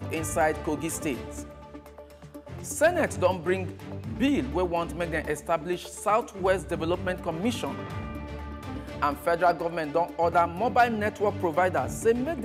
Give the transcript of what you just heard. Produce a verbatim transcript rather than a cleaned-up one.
inside Kogi State. Senate don bring bill wey want make dem establish Southwest Development Commission, and federal government don order mobile network providers say make